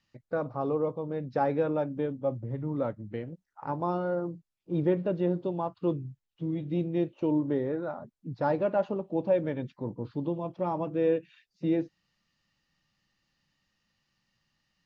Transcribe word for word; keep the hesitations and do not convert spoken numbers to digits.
একটা ভালো রকমের জায়গা লাগবে বা ভেন্যু লাগবে। আমার ইভেন্টটা যেহেতু মাত্র দুই দিনে চলবে, আহ, জায়গাটা আসলে কোথায় ম্যানেজ করব? শুধুমাত্র আমাদের সিএস